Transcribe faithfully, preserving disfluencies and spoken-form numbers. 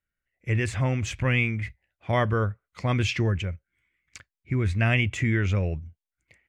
at his home Springs Harbor, Columbus, Georgia. He was ninety-two years old.